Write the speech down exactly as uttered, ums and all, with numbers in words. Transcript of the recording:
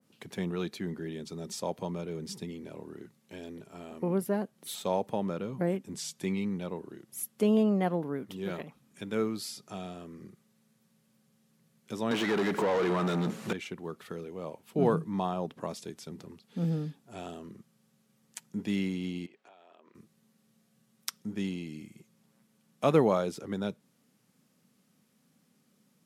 contain really two ingredients, and that's saw palmetto and stinging nettle root. And um, what was that? Saw palmetto right. and stinging nettle root. Stinging nettle root. Yeah. Okay. And those, um, as long as you get a good quality one, then they should work fairly well for mm-hmm. mild prostate symptoms. Mm-hmm. Um, the um, the otherwise, I mean that